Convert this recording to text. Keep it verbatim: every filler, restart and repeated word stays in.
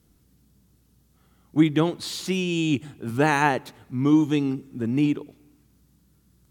We don't see that moving the needle.